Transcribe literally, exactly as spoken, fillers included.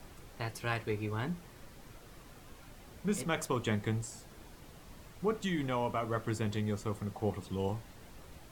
That's right, Wiggy One. Miss it... Maxwell Jenkins, what do you know about representing yourself in a court of law?